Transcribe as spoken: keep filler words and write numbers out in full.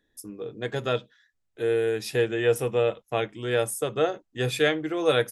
aslında. Ne kadar e, şeyde yasada farklı yazsa da yaşayan biri olarak